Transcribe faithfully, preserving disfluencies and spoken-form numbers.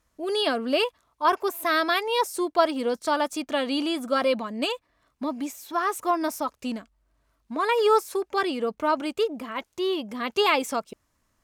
उनीहरूले अर्को सामान्य सुपरहिरो चलचित्र रिलिज गरे भन्ने म विश्वास गर्न सक्तिनँ। मलाई यो सुपरहिरो प्रवृत्ति घाँटी घाँटी आइसक्यो।